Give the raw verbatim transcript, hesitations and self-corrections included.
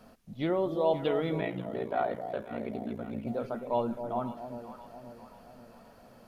Zeros of the remaining data except negative even integers are called non